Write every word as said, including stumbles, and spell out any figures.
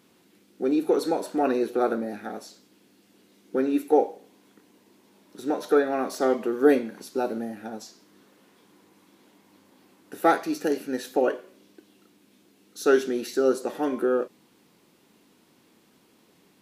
when you've got as much money as Vladimir has, when you've got as much going on outside of the ring as Vladimir has, the fact he's taking this fight shows me he still has the hunger